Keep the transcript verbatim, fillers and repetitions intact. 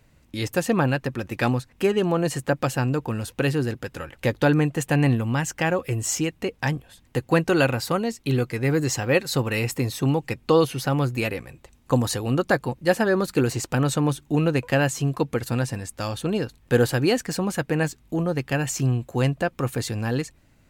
Y esta semana te platicamos qué demonios está pasando con los precios del petróleo, que actualmente están en lo más caro en siete años. Te cuento las razones y lo que debes de saber sobre este insumo que todos usamos diariamente. Como segundo taco, ya sabemos que los hispanos somos uno de cada cinco personas en Estados Unidos, pero ¿sabías que somos apenas uno de cada cincuenta profesionales